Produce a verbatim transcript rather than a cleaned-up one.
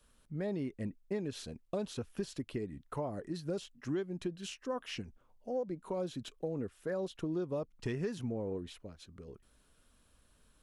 Many an innocent, unsophisticated car is thus driven to destruction, all because its owner fails to live up to his moral responsibility.